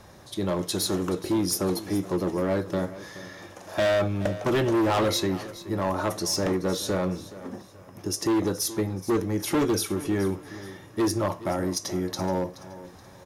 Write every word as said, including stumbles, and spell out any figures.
you know, to sort of appease those people that were out there. Um, but in reality, you know, I have to say that um, this tea that's been with me through this review is not Barry's tea at all.